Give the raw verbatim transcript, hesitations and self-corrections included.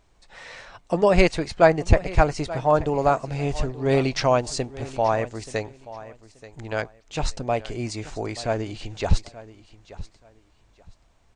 I'm not here to explain the technicalities behind all of that. I'm here to really try and simplify everything, you know, just to make it easier for you so that you can just